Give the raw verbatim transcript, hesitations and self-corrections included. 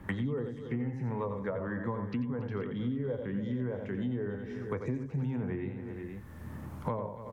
You were experiencing the love of God, where you're going deeper into it year after year after year with His community. Well,